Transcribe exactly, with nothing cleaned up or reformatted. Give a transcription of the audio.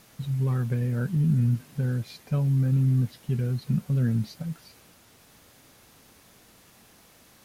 As larvae are eaten, there are still many mosquitoes and other insects.